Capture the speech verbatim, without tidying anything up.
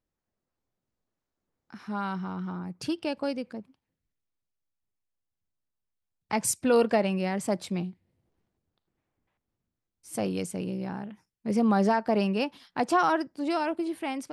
हाँ हाँ हाँ, ठीक है, कोई दिक्कत नहीं। एक्सप्लोर करेंगे यार सच में। सही है सही है यार। वैसे मज़ा करेंगे। अच्छा, और तुझे और कुछ फ्रेंड्स